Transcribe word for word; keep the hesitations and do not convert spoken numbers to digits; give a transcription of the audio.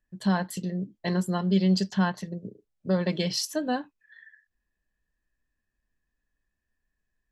tatilin en azından birinci tatilin böyle geçti de.